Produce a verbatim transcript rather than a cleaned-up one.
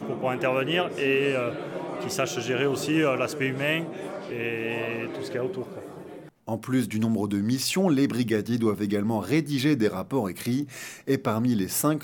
pour intervenir et euh, qui sache gérer aussi euh, l'aspect humain et tout ce qu'il y a autour, quoi. En plus du nombre de missions, les brigadiers doivent également rédiger des rapports écrits et parmi les cinq